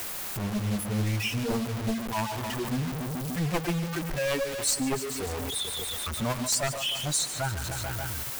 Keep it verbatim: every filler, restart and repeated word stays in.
For the information on the new opportunity, we have been prepared to see its source, but not such as that.